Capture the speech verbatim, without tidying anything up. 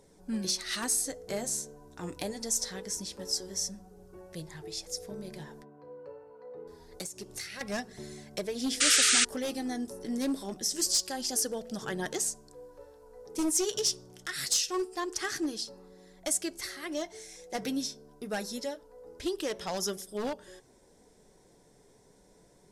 Hm. Ich hasse es, am Ende des Tages nicht mehr zu wissen, wen habe ich jetzt vor mir gehabt. Es gibt Tage, wenn ich nicht wüsste, dass mein Kollege im Nebenraum ist, wüsste ich gar nicht, dass überhaupt noch einer ist. Den sehe ich acht Stunden am Tag nicht. Es gibt Tage, da bin ich über jede Pinkelpause froh.